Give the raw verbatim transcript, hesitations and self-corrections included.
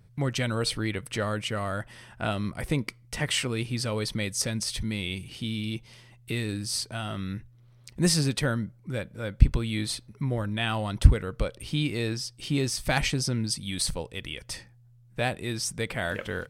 more generous read of Jar Jar. Um, I think textually he's always made sense to me. He is, um, and this is a term that uh, people use more now on Twitter, but he is he is fascism's useful idiot. That is the character